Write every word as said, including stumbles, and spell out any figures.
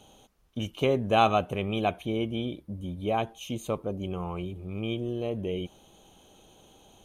il che dava tremila piedi di ghiacci sopra di noi, mille dei